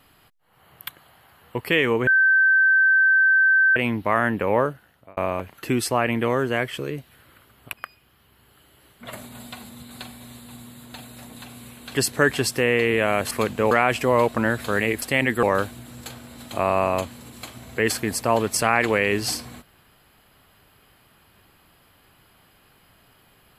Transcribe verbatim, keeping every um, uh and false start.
Okay, well we have a sliding barn door, uh, two sliding doors actually. Just purchased a uh, foot door, garage door opener for an eight standard door. Uh, basically installed it sideways.